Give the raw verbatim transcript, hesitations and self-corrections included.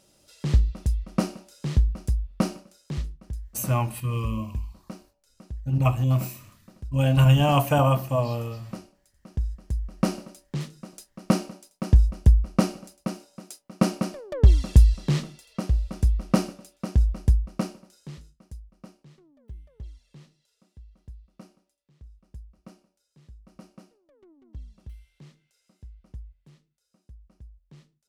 C'est un peu. Elle n'a rien. Ouais, elle n'a rien à faire à part. euh,